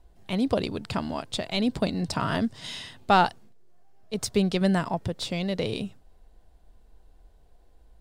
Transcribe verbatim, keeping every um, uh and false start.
anybody would come watch at any point in time, but it's been given that opportunity.